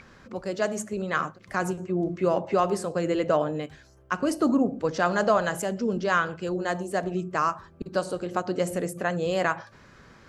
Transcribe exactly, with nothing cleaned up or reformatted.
che è già discriminato, i casi più, più, più ovvi sono quelli delle donne. A questo gruppo, cioè una donna, si aggiunge anche una disabilità, piuttosto che il fatto di essere straniera,